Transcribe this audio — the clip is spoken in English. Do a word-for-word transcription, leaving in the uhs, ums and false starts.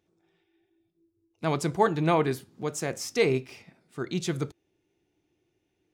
Now, what's important to note is what's at stake for each of the